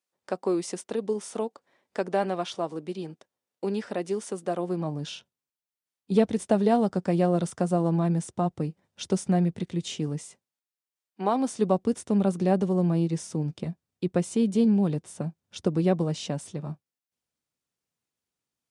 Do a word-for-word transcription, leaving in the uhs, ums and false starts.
Какой у сестры был срок, когда она вошла в лабиринт? У них родился здоровый малыш. Я представляла, как Аяла рассказала маме с папой, что с нами приключилось. Мама с любопытством разглядывала мои рисунки и по сей день молится, чтобы я была счастлива.